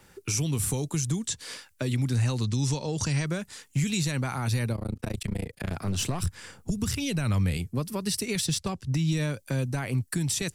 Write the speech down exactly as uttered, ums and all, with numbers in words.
zonder focus doet. Uh, je moet een helder doel voor ogen hebben. Jullie zijn bij A S R daar een tijdje mee uh, aan de slag. Hoe begin je daar nou mee? Wat, wat is de eerste stap die je uh, daarin kunt zetten?